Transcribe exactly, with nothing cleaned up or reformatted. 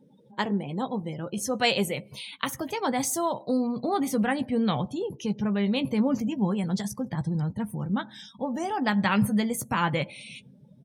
armeno, ovvero il suo paese. Ascoltiamo adesso un, uno dei suoi brani più noti, che probabilmente molti di voi hanno già ascoltato in un'altra forma, ovvero La danza delle spade.